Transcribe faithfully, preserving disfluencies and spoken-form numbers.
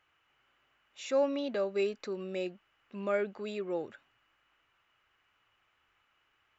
show me the way to May Mergui Road